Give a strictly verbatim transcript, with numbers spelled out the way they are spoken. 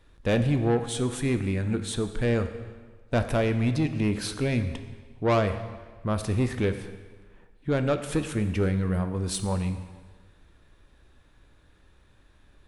Then he walked so feebly and looked so pale, that I immediately exclaimed, "Why, Master Heathcliff, you are not fit for enjoying a ramble this morning."